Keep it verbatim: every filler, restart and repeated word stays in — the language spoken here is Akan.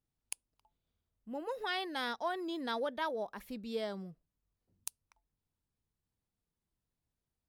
Mo mu hwan na onni na woda wɔ afe biara mu?